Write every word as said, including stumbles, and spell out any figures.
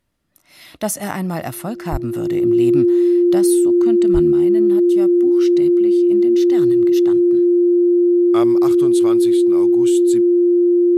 Dass er einmal Erfolg haben würde im Leben, das, so könnte man meinen, hat ja buchstäblich in den Sternen gestanden. Am achtundzwanzigsten August